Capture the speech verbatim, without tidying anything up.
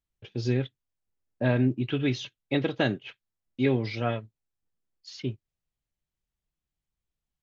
fazer, um, e tudo isso. Entretanto, eu já, sim,